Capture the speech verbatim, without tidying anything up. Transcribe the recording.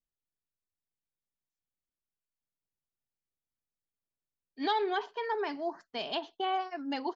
No, no es que no me guste, es que me gusta